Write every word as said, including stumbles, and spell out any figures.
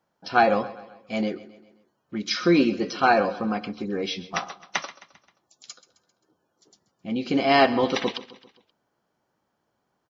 title, and it retrieved the title from my configuration file. And you can add multiple